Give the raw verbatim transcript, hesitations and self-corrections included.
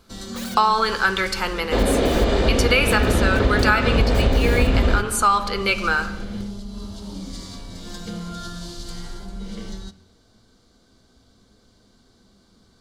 All in under ten minutes. In today's episode, we're diving into the eerie and unsolved enigma.